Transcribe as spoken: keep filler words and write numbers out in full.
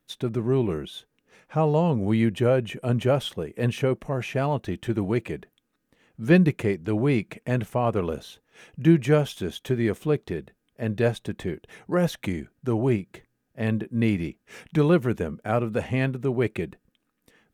of the rulers? How long will you judge unjustly and show partiality to the wicked? Vindicate the weak and fatherless. Do justice to the afflicted and destitute. Rescue the weak and needy. Deliver them out of the hand of the wicked.